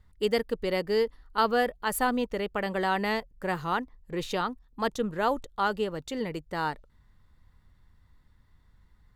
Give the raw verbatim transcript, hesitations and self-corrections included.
இதற்குப் பிறகு, அவர் அசாமிய திரைப்படங்களான கிரஹான், ரிஷாங் மற்றும் ரௌட் ஆகியவற்றில் நடித்தார்.